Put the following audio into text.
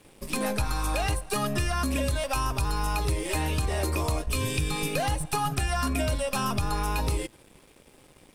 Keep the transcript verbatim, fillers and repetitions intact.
Estudia que le va a valer de coti. Estudia que le va a valer.